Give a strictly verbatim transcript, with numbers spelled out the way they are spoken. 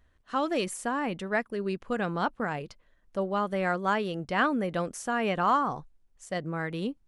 How they sigh directly we put 'em upright, though while they are lying down they don't sigh at all," said Marty.